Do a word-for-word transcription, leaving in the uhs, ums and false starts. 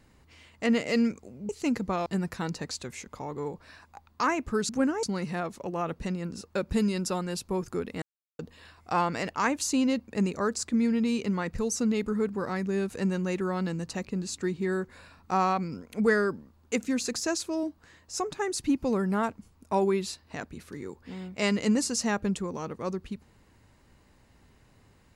And and think about in the context of Chicago, I personally, when I personally have a lot of opinions opinions on this, both good and bad. Um, and I've seen it in the arts community in my Pilsen neighborhood where I live, and then later on in the tech industry here, um, where if you're successful, sometimes people are not always happy for you. Mm. And and this has happened to a lot of other people.